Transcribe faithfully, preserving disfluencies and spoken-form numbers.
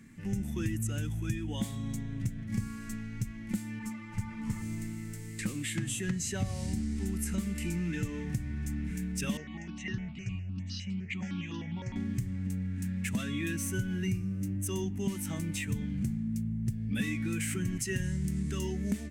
不会再回望。城市喧嚣不曾停留，脚步坚定，心中有梦。穿越森林，走过苍穹，每个瞬间都无